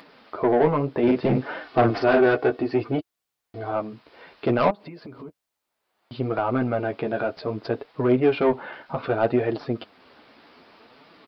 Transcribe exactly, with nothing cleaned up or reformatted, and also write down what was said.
Corona und Dating waren zwei Wörter, die sich nicht haben. Genau aus diesen Gründen habe ich im Rahmen meiner Generation Z Radioshow auf Radio Helsinki